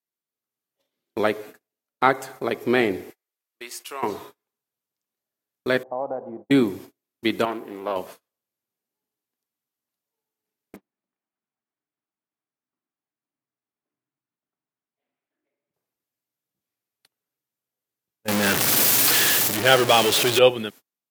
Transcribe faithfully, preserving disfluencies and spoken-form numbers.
like act like men. Be strong. Let all that you do be done in love. Amen. If you have your Bibles, please open them.